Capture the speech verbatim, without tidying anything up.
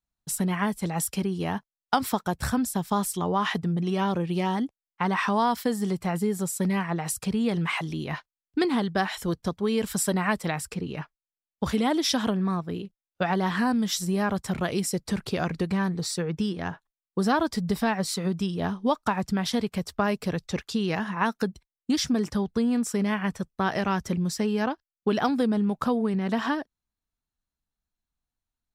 الصناعات العسكرية أنفقت خمسة فاصلة واحد مليار ريال على حوافز لتعزيز الصناعة العسكرية المحلية، منها البحث والتطوير في الصناعات العسكرية. وخلال الشهر الماضي وعلى هامش زيارة الرئيس التركي أردوغان للسعودية، وزارة الدفاع السعودية وقعت مع شركة بايكر التركية عقد يشمل توطين صناعة الطائرات المسيرة والأنظمة المكونة لها